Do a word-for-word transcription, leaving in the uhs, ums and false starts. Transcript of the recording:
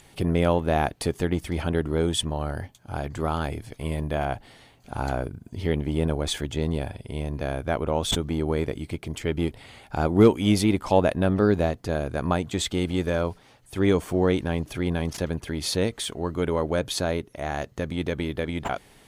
can mail that to thirty-three hundred Rosemar uh, Drive and uh, uh, here in Vienna, West Virginia. And uh, that would also be a way that you could contribute. Uh, real easy to call that number that uh, that Mike just gave you, though, three oh four, eight nine three, nine seven three six, or go to our website at w w w dot